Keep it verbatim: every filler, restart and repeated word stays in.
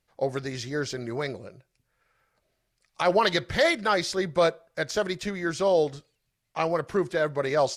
over these years in New England. I want to get paid nicely, but at seventy-two years old, I want to prove to everybody else